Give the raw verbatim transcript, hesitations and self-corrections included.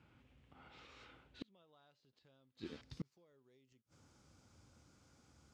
This is my last attempt before I rage again.